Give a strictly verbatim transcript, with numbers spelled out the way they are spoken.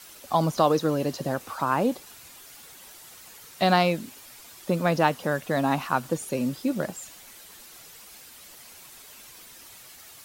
almost always related to their pride. And I think my dad character and I have the same hubris.